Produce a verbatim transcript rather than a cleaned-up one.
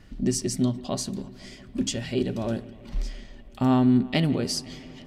This is not possible, which I hate about it. Um, anyways,